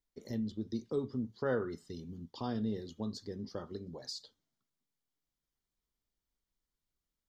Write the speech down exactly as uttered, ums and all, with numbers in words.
It ends with the open prairie theme and pioneers once again traveling west.